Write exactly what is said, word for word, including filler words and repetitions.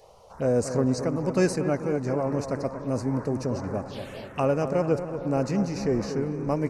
schroniska, no bo to jest jednak działalność taka, nazwijmy to, uciążliwa. Ale naprawdę na dzień dzisiejszy mamy